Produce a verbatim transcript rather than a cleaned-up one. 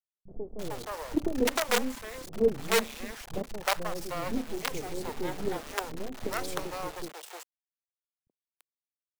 da passagem do Rio Nacional das Pessoas